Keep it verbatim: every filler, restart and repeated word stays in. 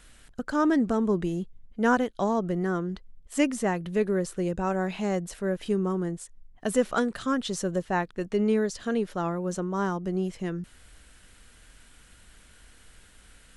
A common bumblebee, not at all benumbed, zigzagged vigorously about our heads for a few moments, as if unconscious of the fact that the nearest honey flower was a mile beneath him.